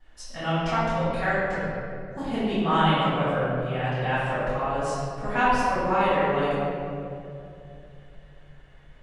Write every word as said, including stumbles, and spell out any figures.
An untactful character. Let him be mine, however, he added after a pause. Perhaps a rider like